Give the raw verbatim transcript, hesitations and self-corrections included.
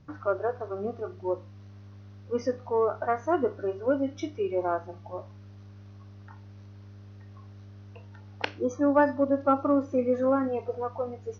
квадратного метра в год. Высадку рассады производят четыре раза в год. Если у вас будут вопросы или желание познакомиться с